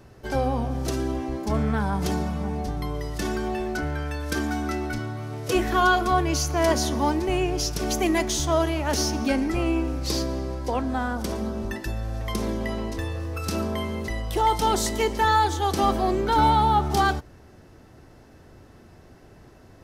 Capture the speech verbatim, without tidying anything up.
Είχα αγωνιστές γονείς, στην εξόρια συγγενείς, πονάω. Κι όπως κοιτάζω το βουνό που